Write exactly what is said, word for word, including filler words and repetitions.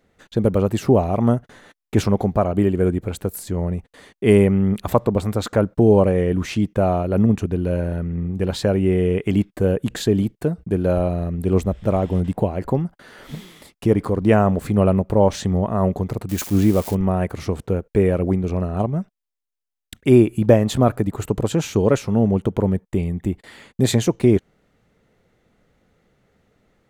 sempre basati su A R M, che sono comparabili a livello di prestazioni. E mh, ha fatto abbastanza scalpore l'uscita, l'annuncio del, mh, della serie Elite X Elite della, dello Snapdragon di Qualcomm, che ricordiamo fino all'anno prossimo ha un contratto di esclusiva con Microsoft per Windows on A R M, e i benchmark di questo processore sono molto promettenti, nel senso che